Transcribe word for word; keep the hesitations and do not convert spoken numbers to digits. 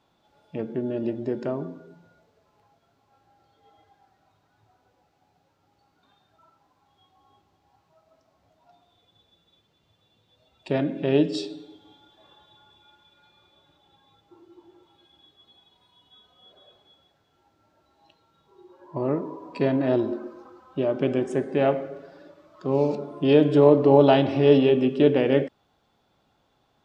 या फिर मैं लिख देता हूँ कैन एज और कैन एल, यहाँ पे देख सकते हैं आप। तो ये जो दो लाइन है ये देखिए डायरेक्ट